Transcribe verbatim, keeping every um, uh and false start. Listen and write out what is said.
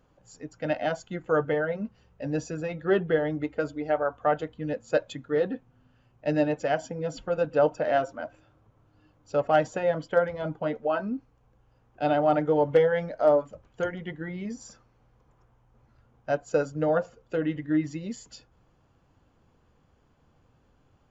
It's, it's going to ask you for a bearing, and this is a grid bearing because we have our project unit set to grid, and then it's asking us for the delta azimuth. So if I say I'm starting on point one, and I want to go a bearing of thirty degrees, that says north thirty degrees east.